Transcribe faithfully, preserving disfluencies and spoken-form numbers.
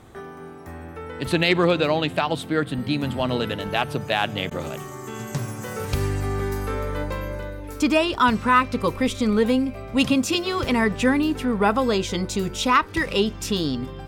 It's a neighborhood that only foul spirits and demons want to live in, and that's a bad neighborhood. Today on Practical Christian Living, we continue in our journey through Revelation to chapter eighteen,